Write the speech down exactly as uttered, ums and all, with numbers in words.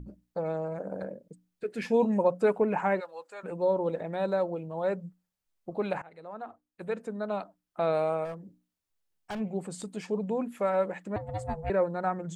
آه، ست شهور مغطيه كل حاجه، مغطيه الايجار والعماله والمواد وكل حاجه. لو انا قدرت ان انا آه، انجو في الست شهور دول، فاحتمال بنسبه كبيره وان انا اعمل